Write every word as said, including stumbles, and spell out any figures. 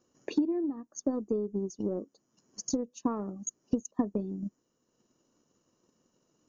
Peter Maxwell Davies wrote of Sir Charles, his pavane.